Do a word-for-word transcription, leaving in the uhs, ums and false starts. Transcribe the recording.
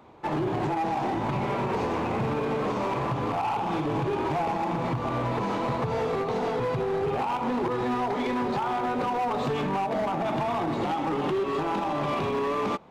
I've been working all weekend, I'm tired, I don't want to sleep, I want to have fun, it's time for a good time.